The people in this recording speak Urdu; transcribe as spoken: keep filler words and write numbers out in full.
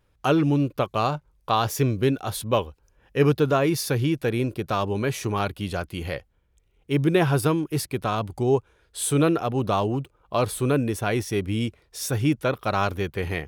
المنتقیٰ قاسم بن اصبغ ابتدائی صحیح ترین کتابوں میں شمار کی جاتی ہے۔ ابن حزم اس کتاب کو سنن ابو داؤد اور سنن نسائی سے بھی صحیح تر قرار دیتے ہیں۔